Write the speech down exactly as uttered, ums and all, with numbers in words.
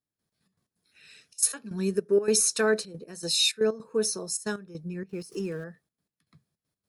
Suddenly the boy started as a shrill whistle sounded near his ear.